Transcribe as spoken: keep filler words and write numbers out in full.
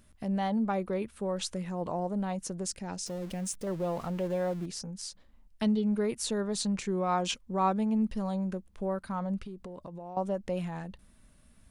And then by great force they held all the knights of this castle against their will under their obeisance, and in great service and truage, robbing and pilling the poor common people of all that they had.